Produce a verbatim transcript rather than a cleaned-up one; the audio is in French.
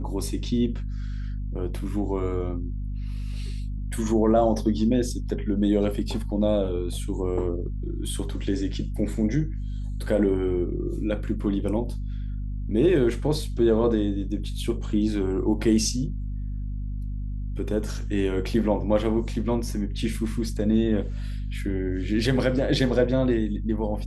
grosse équipe, euh, toujours, euh, toujours là, entre guillemets. C'est peut-être le meilleur effectif qu'on a euh, sur, euh, sur toutes les équipes confondues, en tout cas le, la plus polyvalente. Mais euh, je pense qu'il peut y avoir des, des, des petites surprises. Euh, O K C, peut-être, et euh, Cleveland. Moi, j'avoue que Cleveland, c'est mes petits chouchous cette année. Je, j'aimerais bien, j'aimerais bien les, les voir en finale.